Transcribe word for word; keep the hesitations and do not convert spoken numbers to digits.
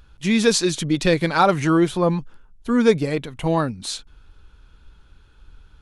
Jesus is to be taken out of Jerusalem through the Gate of Thorns.